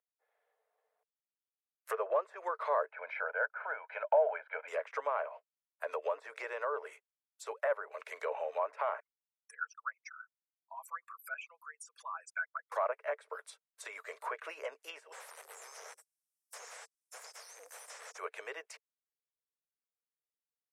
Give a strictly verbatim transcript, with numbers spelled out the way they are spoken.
For the ones who work hard to ensure their crew can always go the extra mile, and the ones who get in early so everyone can go home on time. There's Grainger, offering professional-grade supplies backed by product experts so you can quickly and easily to a committed team.